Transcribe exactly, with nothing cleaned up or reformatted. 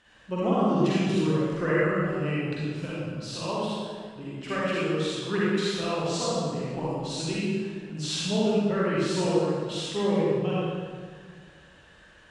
But while the Jews were at prayer, unable to defend themselves, the treacherous Greeks fell suddenly upon the city and smote it very sore and destroyed much.